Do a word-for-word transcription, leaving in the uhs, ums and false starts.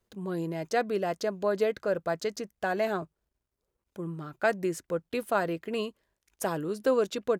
म्हयन्याच्या बिलाचें बजेट करपाचें चिंत्तालें हांव, पूण म्हाका दिसपट्टी फारीकणी चालूच दवरची पडटली.